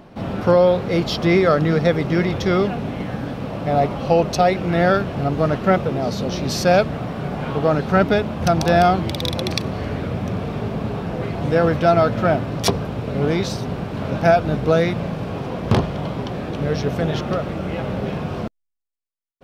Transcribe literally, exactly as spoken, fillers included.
Pro H D, our new heavy duty tube. And I hold tight in there, and I'm going to crimp it now. So she's set. We're going to crimp it, come down. And there we've done our crimp. Release the patented blade. There's your finished crimp.